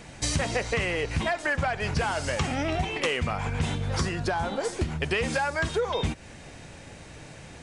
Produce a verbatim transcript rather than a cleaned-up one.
Hey, everybody jamming. Emma, she jamming, they jamming too.